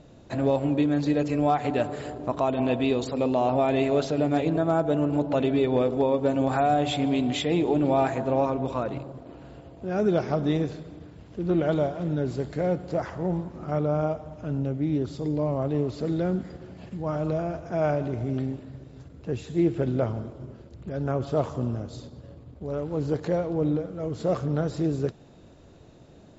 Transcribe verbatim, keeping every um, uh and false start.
وهم بمنزلة واحدة. فقال النبي صلى الله عليه وسلم إنما بنو المطلب وبنو هاشم شيء واحد. رواه البخاري. هذه الأحاديث تدل على أن الزكاة تحرم على النبي صلى الله عليه وسلم وعلى آله تشريفا لهم، لأنها أوساخ الناس، والزكاة والأوساخ الناس هي الزكاة.